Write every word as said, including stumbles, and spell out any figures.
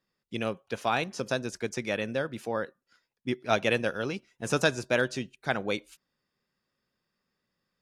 you know, defined, sometimes it's good to get in there before, uh, get in there early. And sometimes it's better to kind of wait